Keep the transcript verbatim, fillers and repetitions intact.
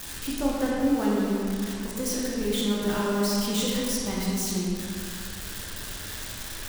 He thought that no one knew of this recreation of the hours he should have spent in sleep.